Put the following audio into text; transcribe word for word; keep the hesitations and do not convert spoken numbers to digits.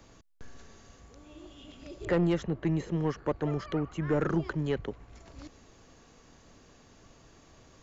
Конечно, ты не сможешь, потому что у тебя рук нету.